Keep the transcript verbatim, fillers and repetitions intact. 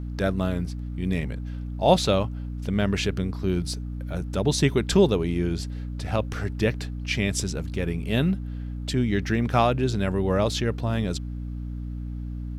deadlines, you name it. Also, the membership includes a double secret tool that we use to help predict chances of getting in to your dream colleges and everywhere else you're applying, as